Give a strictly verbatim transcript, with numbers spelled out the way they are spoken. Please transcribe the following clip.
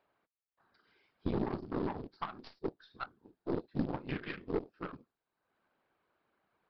He was the long-time spokesman of Baltimore area law firm.